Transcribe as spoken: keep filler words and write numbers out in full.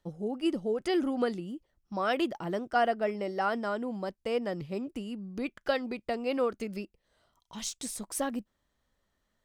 ಹೋಗಿದ್ ಹೋಟೆಲ್ ರೂಮಲ್ಲಿ ಮಾಡಿದ್ ಅಲಂಕಾರಗಳ್ನೆಲ್ಲ ನಾನು ಮತ್ತೆ ನನ್ ಹೆಂಡ್ತಿ ಬಿಟ್ ಕಣ್ ಬಿಟ್ಟಂಗೆ ನೋಡ್ತಿದ್ವಿ, ಅಷ್ಟ್ ಸೊಗ್ಸಾಗಿತ್.